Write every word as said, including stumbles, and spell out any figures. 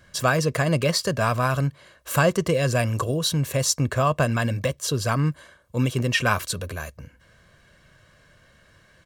Weise keine Gäste da waren, faltete er seinen großen, festen Körper in meinem Bett zusammen, um mich in den Schlaf zu begleiten.